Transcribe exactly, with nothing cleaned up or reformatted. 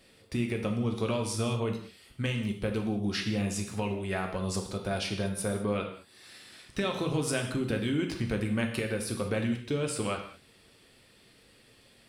téged a múltkor azzal, hogy mennyi pedagógus hiányzik valójában az oktatási rendszerből. Te akkor hozzánk küldted őt, mi pedig megkérdeztük a belügytől, szóval